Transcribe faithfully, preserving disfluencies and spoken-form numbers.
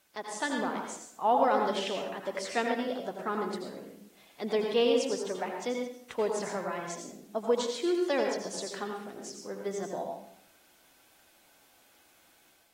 At sunrise, all were on the shore at the extremity of the promontory, and their gaze was directed towards the horizon, of which two-thirds of the circumference were visible.